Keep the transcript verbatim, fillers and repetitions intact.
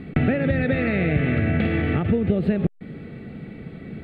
Bene, bene, bene. Appunto sempre